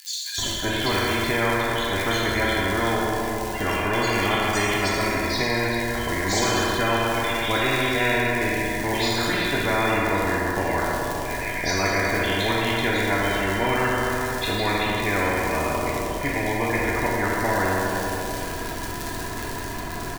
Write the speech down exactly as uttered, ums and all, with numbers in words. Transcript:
Finish order details, especially against the real, you know, corrosion and oxidation of some of these sands, or your mortar itself, but in the end, it will increase the value of your car. And like I said, the more detail you have with your motor, the more detail uh, people will look at the, your car and